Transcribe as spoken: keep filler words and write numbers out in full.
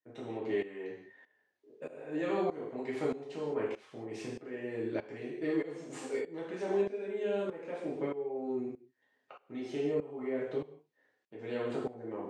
Esto como que, eh, ya me acuerdo, como que fue mucho Minecraft, como que siempre la experiencia, eh, fu- fue una experiencia muy entretenida. Minecraft fue un juego, un, un ingenio, lo jugué harto, me refería mucho como que me